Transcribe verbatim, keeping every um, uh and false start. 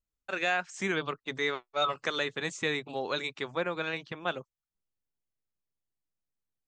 larga sirve porque te va a marcar la diferencia de como alguien que es bueno con alguien que es malo.